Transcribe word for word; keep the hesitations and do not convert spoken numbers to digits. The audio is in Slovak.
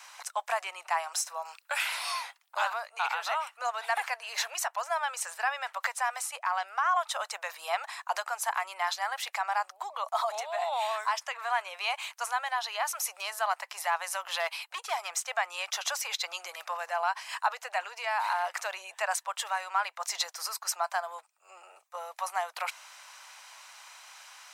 opradený tajomstvom. Lebo, a, že, lebo napríklad, že my sa poznáme, my sa zdravíme, pokecáme si, ale málo čo o tebe viem a dokonca ani náš najlepší kamarát Google o tebe oh. až tak veľa nevie. To znamená, že ja som si dnes dala taký záväzok, že vyťahnem z teba niečo, čo si ešte nikde nepovedala, aby teda ľudia, ktorí teraz počúvajú, mali pocit, že tú Zuzku Smatanovú poznajú trošku.